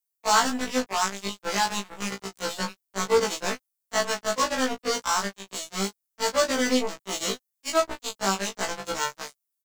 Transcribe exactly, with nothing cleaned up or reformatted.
பாரம்பரிய பாணியில் விழாவை முன்னெடுத்துச் செல்லும் சகோதரிகள் தங்கள் சகோதரருக்கு ஆரத்தி செய்து சகோதரரின் நெற்றியில் சிவப்பு டீக்காவை தடவுகிறார்கள்.